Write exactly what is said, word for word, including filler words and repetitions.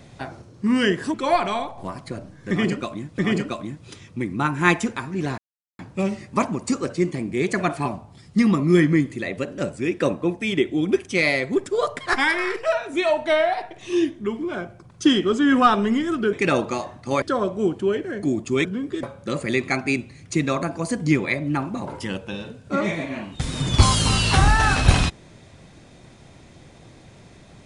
À, người không có ở đó. Quá chuẩn. Tôi nói cho cậu nhé. Tôi nói cho cậu nhé. Mình mang hai chiếc áo đi làm, ừ. vắt một chiếc ở trên thành ghế trong văn phòng, nhưng mà người mình thì lại vẫn ở dưới cổng công ty để uống nước chè, hút thuốc. Hay, diệu kế. Đúng là chỉ có Duy Hoàn mới nghĩ ra được. Cái đầu cậu thôi. Cho củ chuối này. Củ chuối. Cái... Tớ phải lên căng tin. Trên đó đang có rất nhiều em nóng bỏng chờ tớ. À.